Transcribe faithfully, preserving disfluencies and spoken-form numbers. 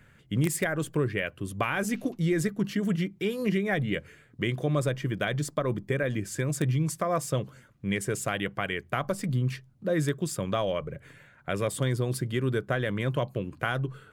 Iniciar os projetos básico e executivo de engenharia, bem como as atividades para obter a licença de instalação, necessária para a etapa seguinte da execução da obra. As ações vão seguir o detalhamento apontado